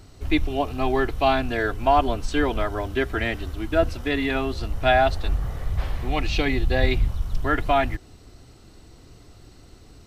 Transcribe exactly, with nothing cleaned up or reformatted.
People want to know where to find their model and serial number on different engines. We've done some videos in the past, and we wanted to show you today where to find your